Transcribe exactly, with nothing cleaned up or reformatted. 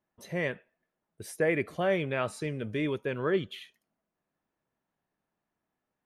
intent, the stated claim now seemed to be within reach.